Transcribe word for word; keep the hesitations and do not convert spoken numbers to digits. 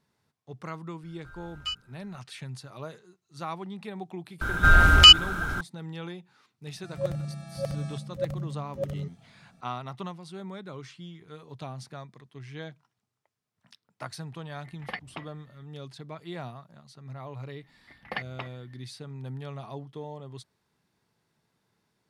opravdový jako, ne nadšence, ale závodníky nebo kluky, kteří jinou možnost neměli, než se takhle dostat jako do závodění. A na to navazuje moje další otázka, protože tak jsem to nějakým způsobem měl třeba i já. Já jsem hrál hry, když jsem neměl na auto, nebo